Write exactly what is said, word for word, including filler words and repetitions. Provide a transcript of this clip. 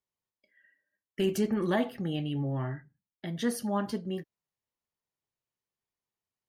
They didn't like me anymore and just wanted me